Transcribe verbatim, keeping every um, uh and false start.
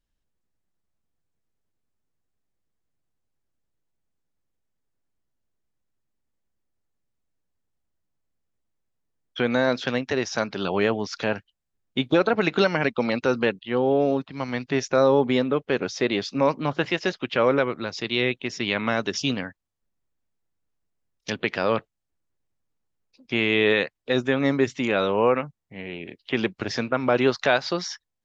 Suena, suena interesante, la voy a buscar. ¿Y qué otra película me recomiendas ver? Yo últimamente he estado viendo, pero series. No, no sé si has escuchado la, la serie que se llama The Sinner, El Pecador, que es de un investigador eh, que le presentan varios casos